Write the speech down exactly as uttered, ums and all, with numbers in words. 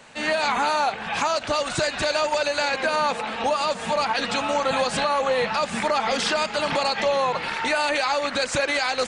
حطها وسجل اول الاهداف، وافرح الجمهور الوصلاوي، افرح عشاق الامبراطور. يا هي عوده سريعه